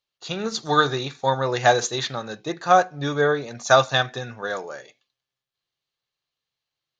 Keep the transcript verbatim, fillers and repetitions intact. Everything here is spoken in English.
Kingsworthy formerly had a station on the Didcot, Newbury and Southampton Railway.